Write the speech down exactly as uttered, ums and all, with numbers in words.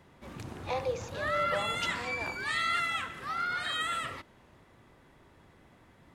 Alice in Wrong China.